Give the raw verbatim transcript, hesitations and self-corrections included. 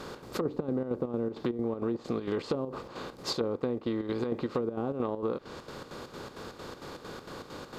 first-time marathoners, being one recently yourself. So thank you, thank you for that and all the